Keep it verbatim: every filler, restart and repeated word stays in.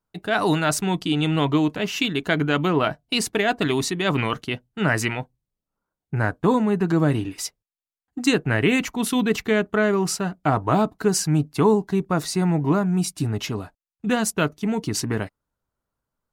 Кал нас муки немного утащили, когда была, и спрятали у себя в норке, на зиму». На то мы договорились. Дед на речку с удочкой отправился, а бабка с метелкой по всем углам мести начала, да остатки муки собирать.